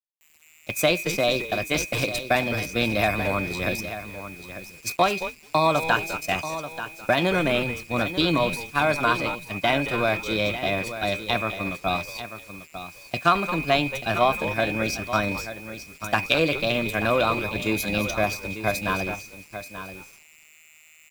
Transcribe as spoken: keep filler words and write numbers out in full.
It's safe to say that at this stage, Brendan has been there and won the jersey. Despite all of that success, Brendan remains one of the most charismatic and down-to-earth G A A players I have ever come across. A common complaint I've often heard in recent times is that Gaelic games are no longer producing interesting personalities.